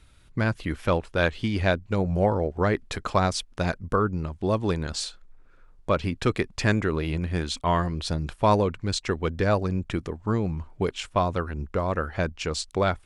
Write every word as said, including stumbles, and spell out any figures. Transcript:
Matthew felt that he had no moral right to clasp that burden of loveliness, but he took it tenderly in his arms and followed Mister Waddell into the room which father and daughter had just left.